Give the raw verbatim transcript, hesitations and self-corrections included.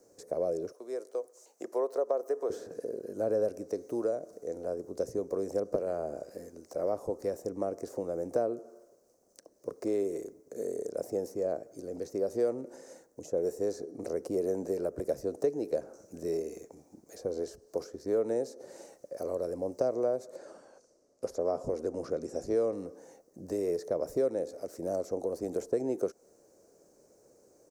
excavado y descubierto, y por otra parte pues el área de arquitectura en la Diputación Provincial para el trabajo que hace el M A R, que es fundamental, porque eh, la ciencia y la investigación muchas veces requieren de la aplicación técnica de esas exposiciones a la hora de montarlas. Los trabajos de musealización, de excavaciones, al final son conocimientos técnicos